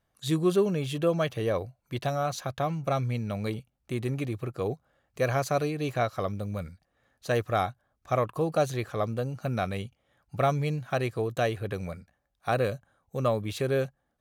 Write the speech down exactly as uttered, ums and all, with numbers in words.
जिगुजौ नैजिद' मायथाइयाव बिथाङा साथाम ब्राह्मिन नङै दैदेनगिरिफोरखौ देरहासारै रैखा खालामदोंमोन, जायफ्रा भारतखौ गाज्रि खालामदों होननानै ब्राह्मिन हारिखौ दाय होदोंमोन आरो उनाव बिसोरो